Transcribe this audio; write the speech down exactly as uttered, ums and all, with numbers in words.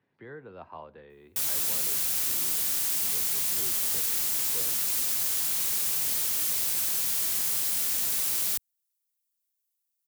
spirit of the holiday, I wanted to make a really quick clip.